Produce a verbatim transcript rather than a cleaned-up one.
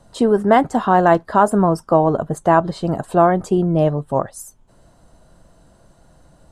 She was meant to highlight Cosimo's goal of establishing a Florentine naval force.